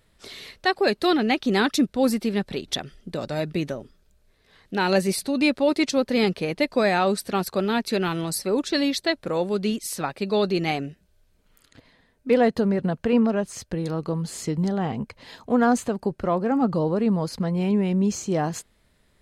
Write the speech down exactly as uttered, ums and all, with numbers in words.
Tako je to na neki način pozitivna priča, dodao je Biddle. Nalazi studije potiču od tri ankete koje Australsko nacionalno sveučilište provodi svake godine. Bila je to Mirna Primorac s prilogom Sidney Lang. U nastavku programa govorimo o smanjenju emisija